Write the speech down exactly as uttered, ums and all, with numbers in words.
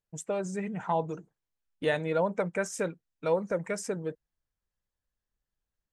المستوى الذهني حاضر. يعني لو انت مكسل لو انت مكسل